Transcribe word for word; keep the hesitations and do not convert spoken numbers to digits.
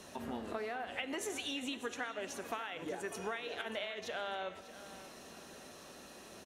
Oh yeah, and this is easy for travelers to find because yeah. it's right on the edge of